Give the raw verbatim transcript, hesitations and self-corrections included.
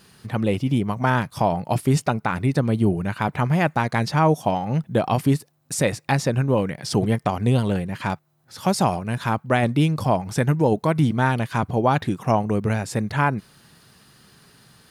ทำเลที่ดีมากๆของออฟฟิศต่างๆที่จะมาอยู่นะครับทำให้อัตราการเช่าของ The Office at Central World เนี่ยสูงอย่างต่อเนื่องเลยนะครับข้อสองนะครับแบรนดิ้งของ Central World ก็ดีมากนะครับเพราะว่าถือครองโดยบริษัทเซ็นทรัล